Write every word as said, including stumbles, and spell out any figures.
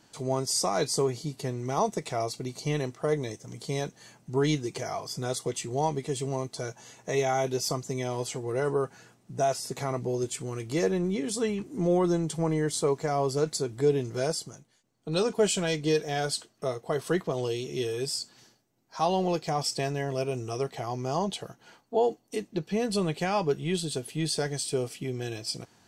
to one side so he can mount the cows, but he can't impregnate them. He can't breed the cows, and that's what you want because you want to A I to something else or whatever. That's the kind of bull that you want to get, and usually more than twenty or so cows, that's a good investment. Another question I get asked uh, quite frequently is, how long will a cow stand there and let another cow mount her? Well, it depends on the cow, but usually it's a few seconds to a few minutes. And